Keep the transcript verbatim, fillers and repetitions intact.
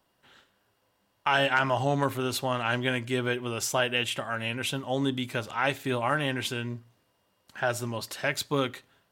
I, I'm a homer for this one. I'm going to give it with a slight edge to Arn Anderson, only because I feel Arn Anderson has the most textbook